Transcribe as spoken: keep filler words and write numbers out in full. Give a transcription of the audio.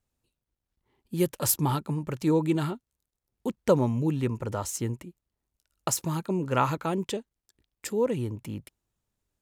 यत् अस्माकं प्रतियोगिनः उत्तमं मूल्यं प्रदास्यन्ति, अस्माकं ग्राहकान् च चोरयन्तीति।